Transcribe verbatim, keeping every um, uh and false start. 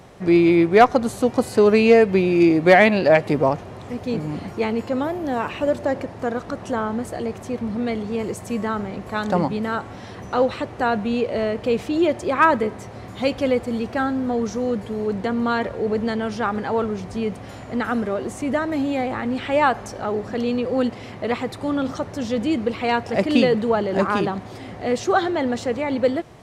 بياخذ السوق السورية بعين الاعتبار. أكيد. يعني كمان حضرتك تطرقت لمسألة كتير مهمة اللي هي الاستدامة، إن كان طبعا. بالبناء أو حتى بكيفية إعادة هيكلة اللي كان موجود وتدمر وبدنا نرجع من أول وجديد نعمره. الاستدامة هي يعني حياة، أو خليني أقول رح تكون الخط الجديد بالحياة لكل أكيد. دول العالم. أكيد. شو أهم المشاريع اللي بلشت